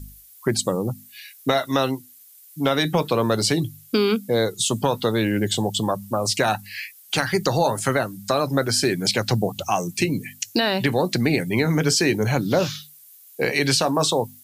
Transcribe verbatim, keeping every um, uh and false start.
Skitspännande. Men, men när vi pratar om medicin mm. eh, så pratar vi ju liksom också om att man ska kanske inte ha en förväntan att medicinen ska ta bort allting. Nej. Det var inte meningen med medicinen heller. Eh, är det samma sak